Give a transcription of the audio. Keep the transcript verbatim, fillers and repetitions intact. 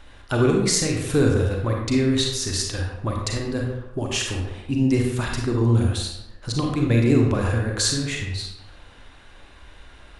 I will always say further that my dearest sister, my tender, watchful, indefatigable nurse, has not been made ill by her exertions.